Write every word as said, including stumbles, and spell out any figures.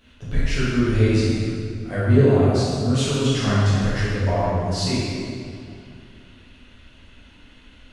The picture grew hazy. I realized Mercer was trying to picture the bottom of the sea.